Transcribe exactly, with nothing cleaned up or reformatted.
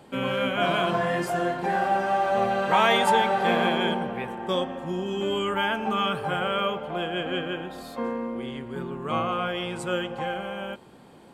Rise again, rise again with the poor and the helpless. We will rise again.